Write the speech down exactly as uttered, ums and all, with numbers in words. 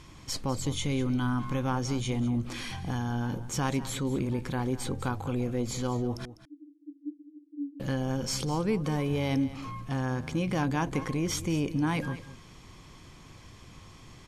podsjećaju na prevaziđenu uh, caricu ili kraljicu, kako li je već zovu. Uh, slovi da je uh, knjiga Agate Kristi naj